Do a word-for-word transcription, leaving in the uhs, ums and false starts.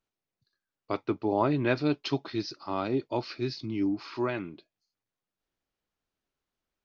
But the boy never took his eye off his new friend.